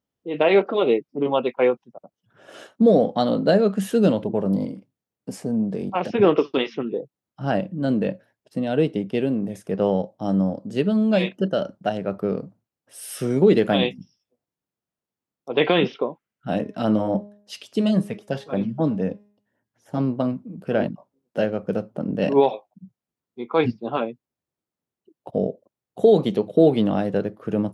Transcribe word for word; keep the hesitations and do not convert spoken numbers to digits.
え、大学まで車で通ってた？もう、あの、大学すぐのところに住んでいあ、たんすぐのとこに住んで。はい、なんで、普通に歩いて行けるんですけど、あの、自分が行っはい。てた大学、すごいでかいはい。んです。あ、でかいんすか？はい、あの、敷地面積確かはい。日本でさんばんくはい。らいの大学だったんで。うわ、でかいっうん。すね、はい。こう、講義と講義の間で車